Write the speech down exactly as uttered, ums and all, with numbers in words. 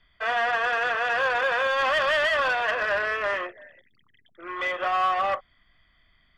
मेरा